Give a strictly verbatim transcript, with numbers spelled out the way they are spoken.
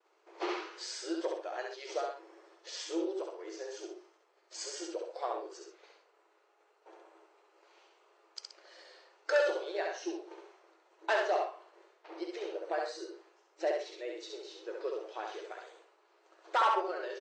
十种的氨基酸，十五种维生素，十四种矿物质。各种营养素按照一定的方式在体内进行着各种化学反应。大部分人